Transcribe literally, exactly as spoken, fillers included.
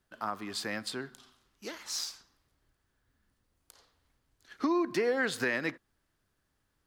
Obvious answer, yes. Who dares then